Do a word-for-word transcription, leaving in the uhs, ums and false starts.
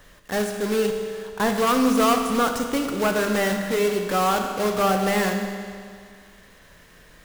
As for me, I have long resolved not to think whether man created God or God man.